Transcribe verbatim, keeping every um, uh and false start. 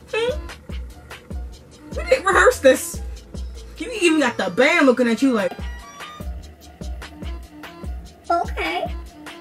We didn't rehearse this. You even got the band looking at you like, okay.